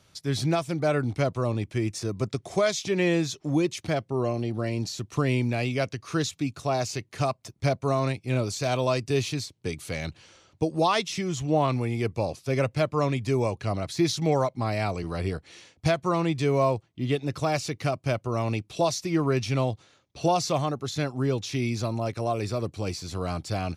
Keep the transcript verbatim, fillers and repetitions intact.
There's nothing better than pepperoni pizza, but the question is, which pepperoni reigns supreme? Now, you got the crispy, classic cupped pepperoni, you know, the satellite dishes, big fan. But why choose one when you get both? They got a pepperoni duo coming up. See, this is more up my alley right here. Pepperoni duo, you're getting the classic cup pepperoni, plus the original, plus one hundred percent real cheese, unlike a lot of these other places around town.